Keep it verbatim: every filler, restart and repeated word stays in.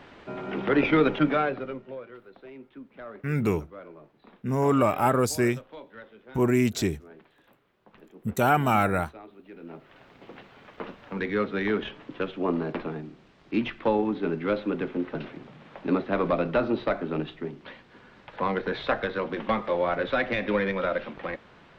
I'm pretty sure the two guys that employed her are the same two characters. Ndụ n'ụlọ arụsị pụrụ iche nke a maara. How many girls they use? Just one that time. Each pose and a dress from a different country. They must have about a dozen suckers on a string. As long as they're suckers, they'll be bunco waters. I can't do anything without a complaint.